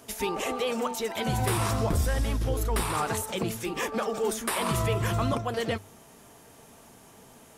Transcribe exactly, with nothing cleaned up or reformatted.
They ain't watching anything. What surname postcode? Nah, that's anything. Metal goes through anything. I'm not one of them.